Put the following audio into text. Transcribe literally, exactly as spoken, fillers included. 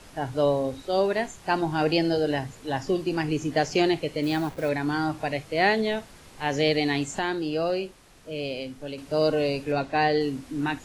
estas dos obras. Estamos abriendo las, las últimas licitaciones que teníamos programados para este año. Ayer en AISAM y hoy eh, el colector eh, cloacal Max